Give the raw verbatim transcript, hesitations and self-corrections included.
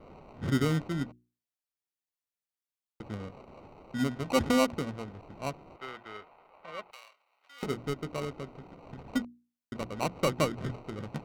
不便すぎて、僕は小学生の時ですあって、で、やっぱ、そうで生成された方があったからですけど、